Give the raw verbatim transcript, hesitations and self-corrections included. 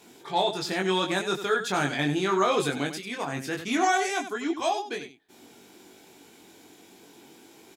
called to Samuel again the third time, and he arose and went to Eli and said, "Here I am, for you called me."